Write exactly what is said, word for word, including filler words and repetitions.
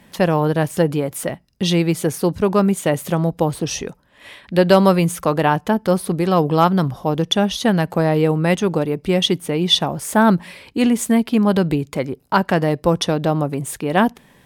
četvero odrasle djece. Živi sa suprugom i sestrom u Posušju. Do Domovinskog rata to su bila uglavnom hodočašća na koja je u Međugorje pješice išao sam ili s nekim od obitelji, a kada je počeo Domovinski rat,